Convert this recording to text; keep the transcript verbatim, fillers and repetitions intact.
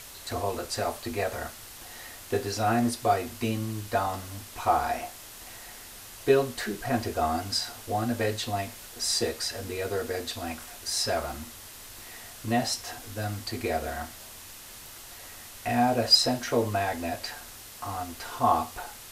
to hold itself together. The design is by Din Dong Pai. Build two pentagons, one of edge length six and the other of edge length seven. Nest them together. Add a central magnet on top